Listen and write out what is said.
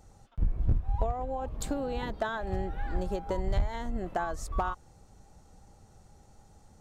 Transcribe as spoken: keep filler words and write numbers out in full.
World War Two ya ta ni hit ne ta spa